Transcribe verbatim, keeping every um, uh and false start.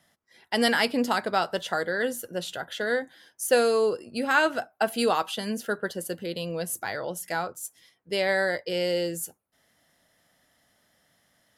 And then I can talk about the charters, the structure. So you have a few options for participating with Spiral Scouts. There is